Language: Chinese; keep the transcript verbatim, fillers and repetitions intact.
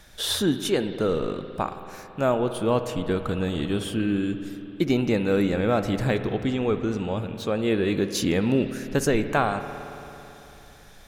事件的吧。那我主要提的可能也就是一点点而已，没办法提太多，毕竟我也不是什么很专业的一个节目，在这里大